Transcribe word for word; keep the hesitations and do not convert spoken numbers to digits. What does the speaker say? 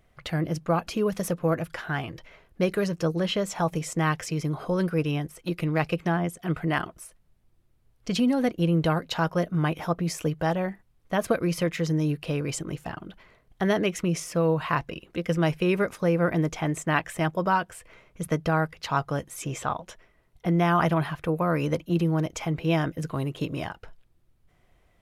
Turn is brought to you with the support of Kind, makers of delicious, healthy snacks using whole ingredients you can recognize and pronounce. Did you know that eating dark chocolate might help you sleep better? That's what researchers in the U K recently found. And that makes me so happy because my favorite flavor in the ten snack sample box is the dark chocolate sea salt. And now I don't have to worry that eating one at ten p.m. is going to keep me up.